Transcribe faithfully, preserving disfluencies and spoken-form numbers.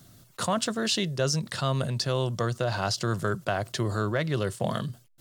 Controversy doesn't come until Bertha has to revert back to her regular form.